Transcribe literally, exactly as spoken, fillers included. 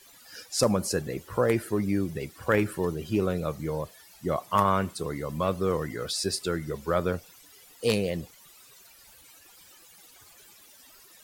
Someone said they pray for you. They pray for the healing of your, your aunt or your mother or your sister, your brother. And